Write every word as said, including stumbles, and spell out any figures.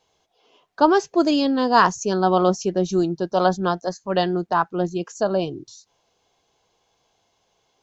Com es podrien negar si en l'avaluació de juny totes les notes foren notables i excel·lents?